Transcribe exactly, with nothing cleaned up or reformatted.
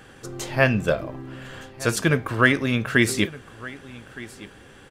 ten though. So it's going to greatly increase the